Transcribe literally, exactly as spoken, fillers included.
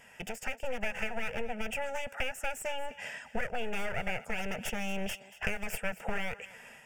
Just talking about how we're individually processing what we know about climate change, how this report